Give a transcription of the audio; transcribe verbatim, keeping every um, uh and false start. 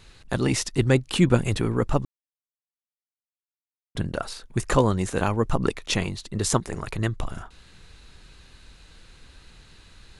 At least, it made Cuba into a republic, and us, with colonies that our republic changed into something like an empire.